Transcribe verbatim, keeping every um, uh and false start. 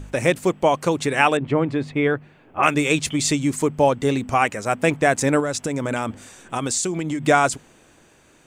The head football coach at Allen joins us here on the H B C U Football Daily Podcast. I think that's interesting. I mean, I'm I'm assuming you guys